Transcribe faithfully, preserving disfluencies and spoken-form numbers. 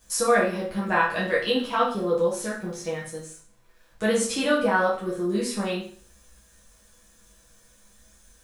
Sorey had come back under incalculable circumstances, but as Tito galloped with a loose rein,